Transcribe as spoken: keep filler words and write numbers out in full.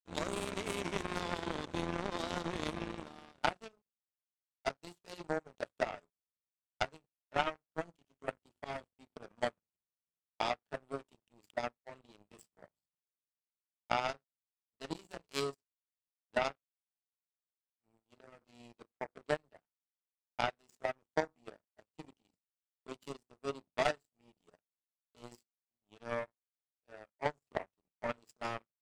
غير منوط ومن at this very moment of time, I think around twenty to twenty-five people a month are converting to Islam only in this mosque. And the reason is that, you know, the, the propaganda and the Islamophobia activities, which is the very biased media, is, you know, uh, onslaughting on Islam